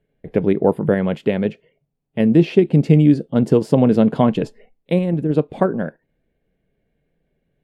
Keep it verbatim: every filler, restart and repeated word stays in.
effectively or for very much damage. And this shit continues until someone is unconscious. And there's a partner.